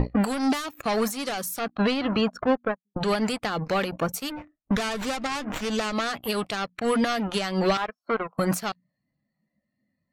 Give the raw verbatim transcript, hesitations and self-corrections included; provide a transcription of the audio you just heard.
गुण्डा फौजी र सतवीर बीचको प्रतिद्वन्दिता बढेपछि गाजियाबाद जिल्लामा एउटा पूर्ण ग्याङ वार सुरु हुन्छ।